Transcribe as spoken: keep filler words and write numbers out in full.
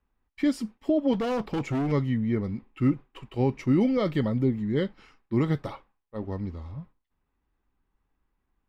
피에스포보다 더 조용하기 위해 만, 도, 더 조용하게 만들기 위해 노력했다라고 합니다.